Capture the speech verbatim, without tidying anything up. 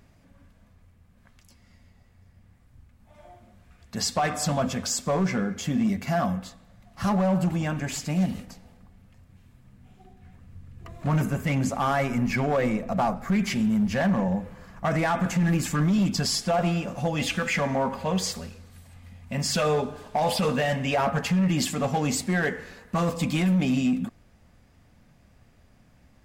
Despite so much exposure to the account, how well do we understand it? One of the things I enjoy about preaching in general are the opportunities for me to study Holy Scripture more closely. And so also then the opportunities for the Holy Spirit both to give me